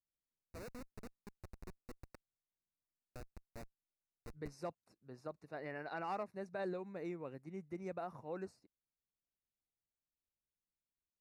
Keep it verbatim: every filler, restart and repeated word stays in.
بالظبط بالظبط فعلا. يعني انا أنا اعرف ناس بقى اللي هم ايه واخدين الدنيا بقى خالص.